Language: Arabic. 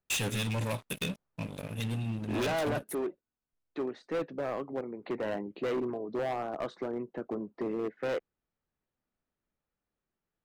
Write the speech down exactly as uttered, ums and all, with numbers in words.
شغال مرة واحدة ولا هي دي لا لا تو... توستات بقى اكبر من كده، يعني تلاقي الموضوع اصلا انت كنت فاهم